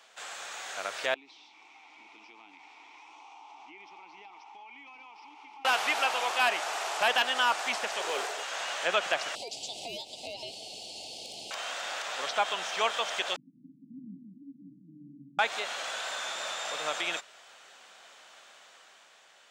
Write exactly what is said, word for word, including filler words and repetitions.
Καραφιάλης με τον Τζοβάνι. Γύρισε ο Βραζιλιάνος. Πολύ ωραίο σούτ. Δίπλα το δοκάρι. Θα ήταν ένα απίστευτο γκολ. Εδώ κοιτάξτε. Μπροστά τον Φιόρτοφ και τον Πάκε όταν θα πήγαινε